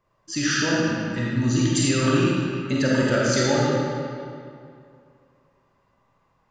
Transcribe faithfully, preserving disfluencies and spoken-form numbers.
Sie Stunden in Musiktheorie, Interpretation